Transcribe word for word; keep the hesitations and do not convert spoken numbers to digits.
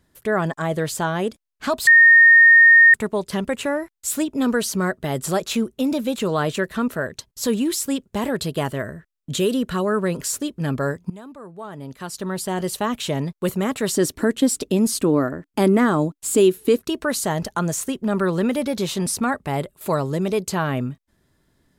on either side helps comfortable temperature. Sleep Number smart beds let you individualize your comfort so you sleep better together. J D Power ranks Sleep Number number one in customer satisfaction with mattresses purchased in-store. And now, save fifty percent on the Sleep Number limited edition smart bed for a limited time.